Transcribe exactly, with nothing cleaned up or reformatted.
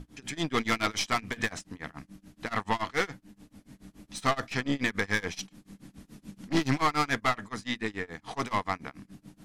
که تو این دنیا نداشتن به دست میارن. در واقع ساکنین بهشت میهمانان برگزیده خداوندن.